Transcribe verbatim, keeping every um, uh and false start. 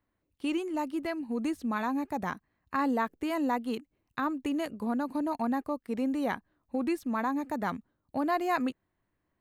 ᱠᱤᱨᱤᱧ ᱞᱟᱹᱜᱤᱫᱮᱢ ᱦᱩᱫᱤᱥ ᱢᱟᱬᱟᱝ ᱟᱠᱟᱫᱟ ᱟᱨ ᱞᱟᱹᱠᱛᱤᱭᱟᱱ ᱞᱟᱹᱜᱤᱫ ᱟᱢ ᱛᱤᱱᱟᱹᱜ ᱜᱷᱚᱱᱚ ᱜᱷᱚᱱᱚ ᱚᱱᱟ ᱠᱚ ᱠᱤᱨᱤᱧ ᱨᱮᱭᱟᱜ ᱦᱩᱫᱤᱥ ᱢᱟᱬᱟᱝ ᱟᱠᱟᱫᱟᱢ ᱚᱱᱟ ᱨᱮᱭᱟᱜ ᱢᱤᱫᱴᱟᱝ